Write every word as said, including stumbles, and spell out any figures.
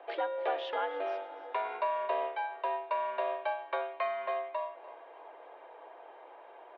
Klapperschwanz.